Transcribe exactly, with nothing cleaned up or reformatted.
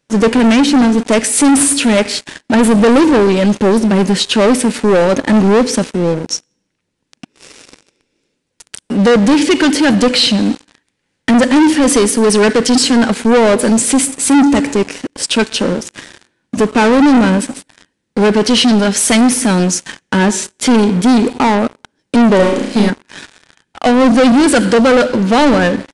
The declamation of the text seems stretched by the delivery imposed by this choice of word and groups of words. The difficulty of diction and the emphasis with repetition of words and syntactic structures, the paronymies, repetitions of same sounds as T, D, R, in bold here, or the use of double vowel